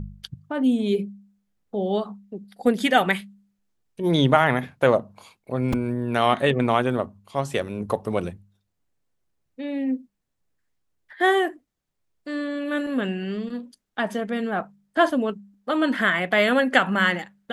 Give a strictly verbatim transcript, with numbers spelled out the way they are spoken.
ข้อดีโหคนคิดออกไหมมีบ้างนะแต่แบบมันน้อยเอ้ยมันน้อยจนแบบข้อเสียมันกลบไปหมดเลยอืมถ้าอืมมันเหมือนอาจจะเป็นแบบถ้าสมมติว่ามันหายไปแล้วมันกลับมาเนี่ย